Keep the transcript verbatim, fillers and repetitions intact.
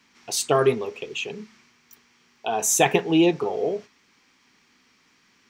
a starting location. Uh, secondly, a goal.